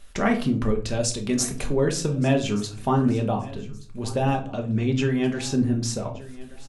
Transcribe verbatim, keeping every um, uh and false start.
Striking protest against the coercive measures finally adopted was that of Major Anderson himself.